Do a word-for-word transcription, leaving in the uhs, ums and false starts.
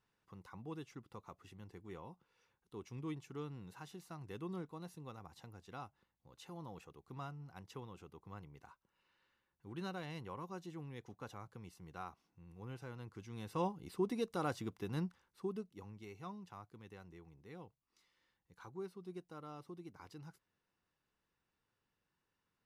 담보대출부터 갚으시면 되고요. 또 중도인출은 사실상 내 돈을 꺼내 쓴 거나 마찬가지라 뭐 채워넣으셔도 그만, 안 채워넣으셔도 그만입니다. 우리나라엔 여러 가지 종류의 국가장학금이 있습니다. 음, 오늘 사연은 그중에서 이 소득에 따라 지급되는 소득연계형 장학금에 대한 내용인데요. 가구의 소득에 따라 소득이 낮은 학